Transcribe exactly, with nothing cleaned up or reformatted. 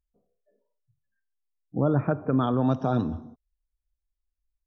ولا حتى معلومات عامة.